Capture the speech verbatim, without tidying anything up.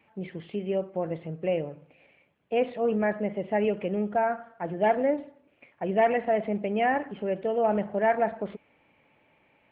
ni subsidio por desempleo. Es hoy más necesario que nunca ayudarles, ayudarles a desempeñar y sobre todo a mejorar las posibilidades